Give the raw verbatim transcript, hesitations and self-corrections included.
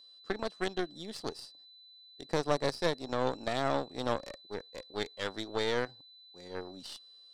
pretty much rendered useless. Because, like I said, you know, now, you know, we're, we're everywhere where we sh-